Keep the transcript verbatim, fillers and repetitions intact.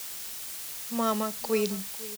мама queen